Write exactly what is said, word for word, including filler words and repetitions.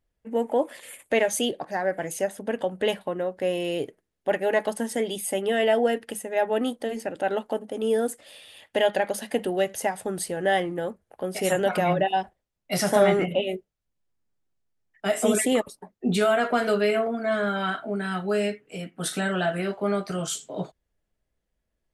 poco, pero sí, o sea, me parecía súper complejo, ¿no? Que, porque una cosa es el diseño de la web, que se vea bonito, insertar los contenidos, pero otra cosa es que tu web sea funcional, ¿no? Considerando que Exactamente, ahora son, exactamente. eh, Ah, sí, hombre, sí, o sea, yo ahora cuando veo una, una web, eh, pues claro, la veo con otros ojos.